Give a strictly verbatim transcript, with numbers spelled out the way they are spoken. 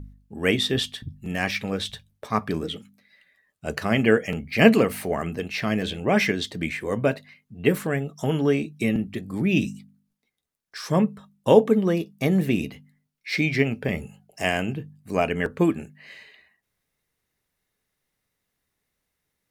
racist nationalist populism, a kinder and gentler form than China's and Russia's, to be sure, but differing only in degree. Trump openly envied Xi Jinping and Vladimir Putin.